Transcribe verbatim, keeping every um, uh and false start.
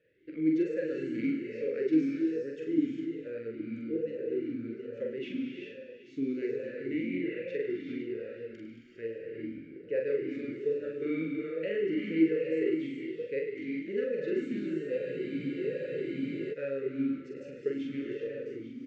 And we just had a meeting, so I just retrieved um, all the, uh, the information. So like the email, actually we, uh, we gather the phone number and the failure message. Okay, and now we just use uh, the um, French music.